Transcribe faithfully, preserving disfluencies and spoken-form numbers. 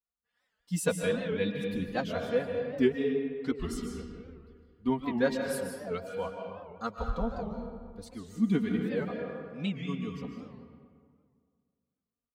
qui s'appelle la liste des tâches à faire dès que possible. Donc les tâches qui sont à la fois importantes, parce que vous devez les faire, mais non urgentes.